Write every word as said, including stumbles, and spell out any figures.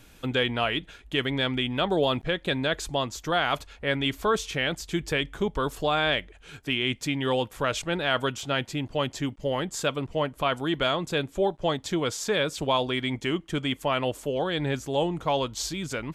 Monday night, giving them the number one pick in next month's draft and the first chance to take Cooper Flagg. The eighteen-year-old freshman averaged nineteen point two points, seven point five rebounds, and four point two assists while leading Duke to the Final Four in his lone college season.